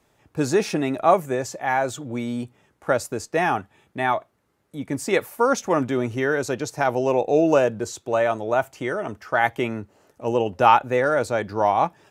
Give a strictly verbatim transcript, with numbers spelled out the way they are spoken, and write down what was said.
positioning of this as we press this down. Now, you can see at first what I'm doing here is I just have a little OLED display on the left here, and I'm tracking a little dot there as I draw.